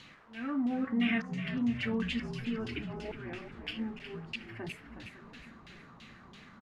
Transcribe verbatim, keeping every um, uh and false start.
No more than has King George's Field in Montreal King George Festival.